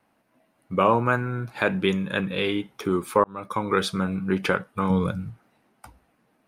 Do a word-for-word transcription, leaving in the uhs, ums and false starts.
Baumann had been an aide to former Congressman Richard Nowlan.